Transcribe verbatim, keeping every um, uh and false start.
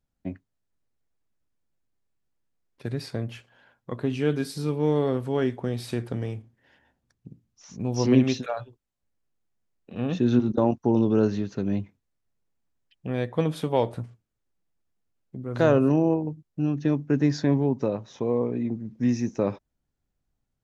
Sim. Interessante. Qualquer dia desses eu vou, eu vou aí conhecer também. Não vou me Sim, preciso, limitar. Hum? preciso dar um pulo no Brasil também. É, quando você volta pro Cara, Brasil? não, não tenho pretensão em voltar, só em visitar.